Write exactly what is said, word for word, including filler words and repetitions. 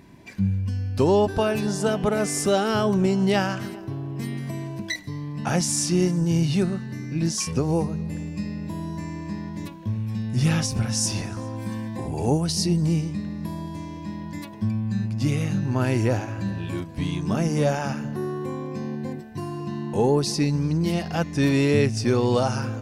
Тополь забросал меня осеннею листвой. Я спросил у осени: где моя любимая? Осень мне ответила: